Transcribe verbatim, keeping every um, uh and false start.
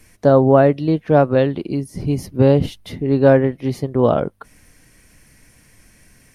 "The Widely Troubled" is his best regarded recent work.